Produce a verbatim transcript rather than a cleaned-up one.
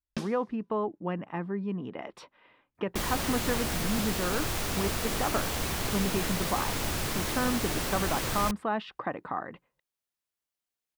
Real people whenever you need it. Get the customer service you deserve with Discover. Limitations apply. See terms at discover.com slash credit card.